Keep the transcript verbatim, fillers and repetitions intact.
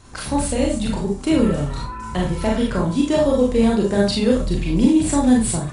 Française du groupe Théolore, un des fabricants leaders européens de peinture depuis mille huit cent vingt-cinq.